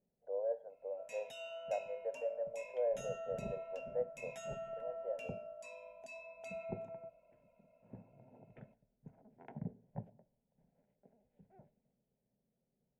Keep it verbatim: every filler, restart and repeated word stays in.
todo eso, entonces también depende mucho de, de, de, del contexto, ¿sí me entiendes?